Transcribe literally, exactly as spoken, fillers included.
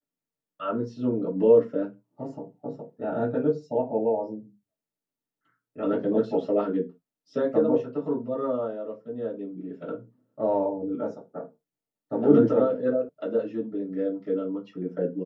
عامل سيزون جبار فعلا. حصل حصل يعني، انا كان نفسي صلاح والله العظيم انا ياخد كان نفسي الابطال. بصراحه جدا، بس هي كده طب مش هتخرج بره يا رافينيا يا ديمبلي فاهم. اه للاسف فعلا. طب طب قول لي انت رأي طب. ايه رايك في اداء جود بلينجهام كده الماتش اللي فات